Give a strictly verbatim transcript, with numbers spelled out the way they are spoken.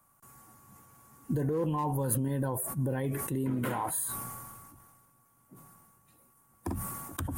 The doorknob was made of bright clean brass.